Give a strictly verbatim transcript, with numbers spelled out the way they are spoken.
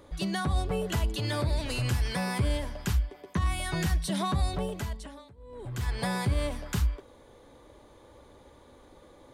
You know me like you know me, nah, nah, yeah. I am not your homie, not your homie, nah, nah, yeah.